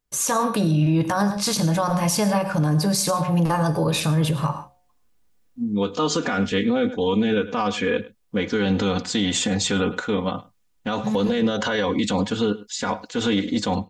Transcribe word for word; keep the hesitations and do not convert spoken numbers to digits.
相比于当之前的状态，现在可能就希望平平淡淡地过个生日就好。嗯，我倒是感觉，因为国内的大学每个人都有自己选修的课嘛，然后国内嗯呢，它有一种就是小，就是一种